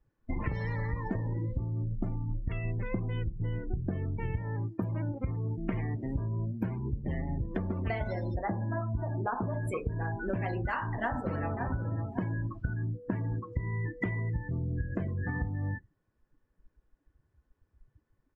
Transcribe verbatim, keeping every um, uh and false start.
Bed and Breakfast La Piazzetta, località Rasora.